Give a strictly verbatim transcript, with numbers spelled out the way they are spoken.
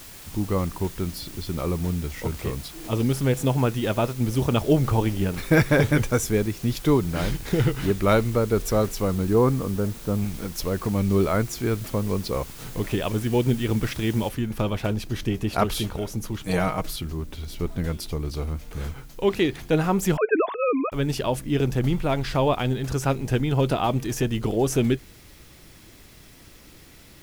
Buga und Koblenz ist in aller Munde, schön okay. für uns. Also müssen wir jetzt nochmal die erwarteten Besucher nach oben korrigieren. Das werde ich nicht tun, nein. Wir bleiben bei der Zahl zwei Millionen und wenn dann zwei Komma null eins werden, freuen wir uns auch. Okay, aber Sie wurden in Ihrem Bestreben auf jeden Fall wahrscheinlich bestätigt Abs- durch den großen Zuspruch. Ja, absolut. Das wird eine ganz tolle Sache. Ja. Okay, dann haben Sie heute noch, wenn ich auf Ihren Terminplan schaue, einen interessanten Termin. Heute Abend ist ja die große mit